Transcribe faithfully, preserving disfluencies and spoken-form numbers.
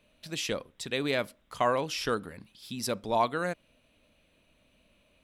To the show. Today we have Carl Sjögren. He's a blogger